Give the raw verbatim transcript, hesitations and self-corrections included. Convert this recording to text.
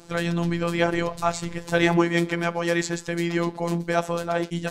trayendo un vídeo diario, así que estaría muy bien que me apoyarais este vídeo con un pedazo de like y ya.